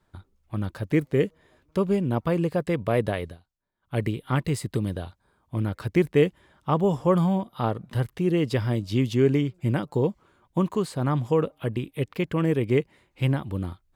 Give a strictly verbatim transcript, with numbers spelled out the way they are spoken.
ᱚᱱᱟ ᱠᱷᱟᱹᱛᱤᱨ ᱛᱮ ᱛᱚᱵᱮ ᱱᱟᱯᱟᱭ ᱞᱮᱠᱟᱛᱮ ᱵᱟᱭ ᱫᱟᱜ ᱮᱫᱟ, ᱟᱹᱰᱤ ᱟᱸᱴᱮ ᱥᱤᱛᱩᱝ ᱮᱫᱟ᱾ ᱚᱱᱟ ᱠᱷᱟᱹᱛᱤᱨ ᱛᱮ ᱟᱵᱚ ᱦᱚᱲ ᱦᱚᱸ ᱟᱨ ᱫᱷᱟᱹᱨᱛᱤ ᱨᱮ ᱡᱟᱦᱟᱸᱭ ᱡᱤᱵᱽᱡᱤᱭᱟᱹᱞᱤ ᱦᱮᱱᱟᱜ ᱠᱚ ᱩᱱᱠᱩ ᱥᱟᱱᱟᱢ ᱦᱚᱲ ᱟᱹᱰᱤ ᱮᱴᱠᱮᱴᱚᱬᱮ ᱨᱮᱜᱮ ᱦᱮᱱᱟᱜ ᱵᱚᱱᱟ᱾